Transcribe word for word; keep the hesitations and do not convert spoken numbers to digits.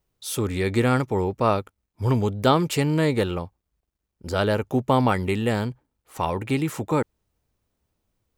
सूर्यगिराण पळोवपाक म्हूण मुद्दाम चेन्नय गेल्लों, जाल्यार कुपां मांडिल्ल्यान फावट गेली फुकट.